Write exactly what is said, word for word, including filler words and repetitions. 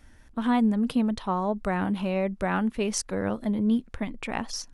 Behind them came a tall, brown-haired, brown-faced girl in a neat print dress.